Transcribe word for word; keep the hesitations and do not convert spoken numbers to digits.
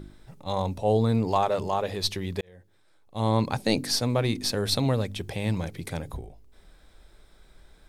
Um, Poland, a lot of lot of history there. Um, I think somebody or somewhere like Japan might be kind of cool.